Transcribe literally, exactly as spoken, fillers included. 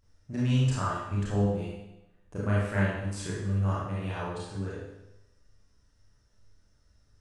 In the meantime, he told me that my friend had certainly not many hours to live.